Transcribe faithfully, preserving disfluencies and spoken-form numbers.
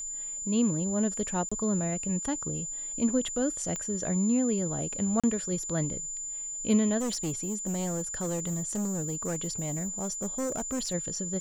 namely one of the tropical American theclae, in which both sexes are nearly alike and wonderfully splendid. In another species, the male is colored in a similarly gorgeous manner, whilst the whole upper surface of the